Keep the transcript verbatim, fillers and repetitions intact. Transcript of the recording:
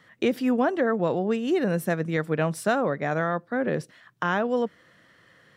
If you wonder, what will we eat in the seventh year if we don't sow or gather our produce? I will